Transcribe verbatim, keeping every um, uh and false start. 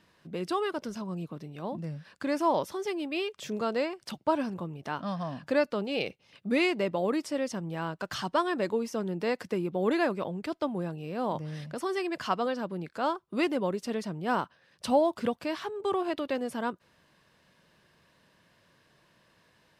매점회 같은 상황이거든요. 네. 그래서 선생님이 중간에 적발을 한 겁니다. 어허. 그랬더니 왜 내 머리채를 잡냐. 그러니까 가방을 메고 있었는데 그때 이 머리가 여기 엉켰던 모양이에요. 네. 그러니까 선생님이 가방을 잡으니까 왜 내 머리채를 잡냐. 저 그렇게 함부로 해도 되는 사람